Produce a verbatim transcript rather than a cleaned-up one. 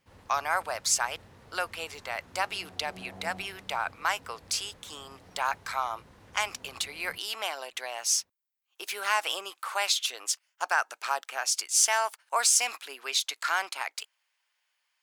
on our website, located at w w w dot michael t keene dot com, and enter your email address. If you have any questions about the podcast itself or simply wish to contact